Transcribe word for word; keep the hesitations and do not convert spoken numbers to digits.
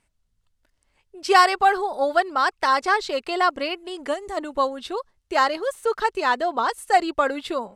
જ્યારે પણ હું ઓવનમાં તાજા શેકેલા બ્રેડની ગંધ અનુભવું છું, ત્યારે હું સુખદ યાદોમાં સરી પડું છું.